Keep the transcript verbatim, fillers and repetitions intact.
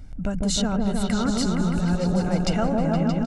But the shop has got to know about it when I tell him.